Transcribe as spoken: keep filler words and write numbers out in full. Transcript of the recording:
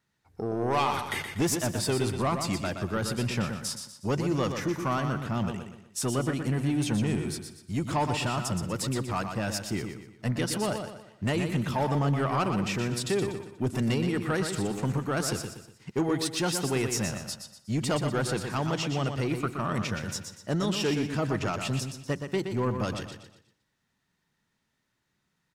Rock. This episode is brought to you by Progressive Insurance. Whether you love true crime or comedy, celebrity interviews or news, you call the shots on what's in your podcast queue. And guess what? Now you can call them on your auto insurance too, with the Name Your Price tool from Progressive. It works just the way it sounds. You tell Progressive how much you want to pay for car insurance, and they'll show you coverage options that fit your budget.